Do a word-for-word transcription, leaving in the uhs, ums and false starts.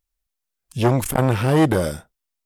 Jungfernheide